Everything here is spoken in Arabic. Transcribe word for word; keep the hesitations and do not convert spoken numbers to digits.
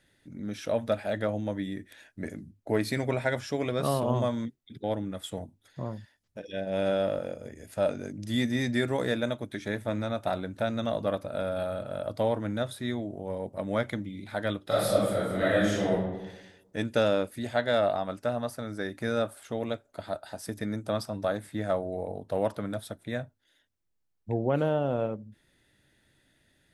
مش افضل حاجه. هم بي... م- كويسين وكل حاجه في الشغل، اه بس اه هم مش بيطوروا من نفسهم. اه آه، فدي دي دي الرؤيه اللي انا كنت شايفها ان انا اتعلمتها، ان انا اقدر أت- آه، اطور من نفسي وابقى مواكب للحاجه اللي بتحصل في في مجال الشغل. انت في حاجه عملتها مثلا زي كده في شغلك، ح- حسيت ان انت مثلا ضعيف فيها و- وطورت من نفسك فيها؟ هو انا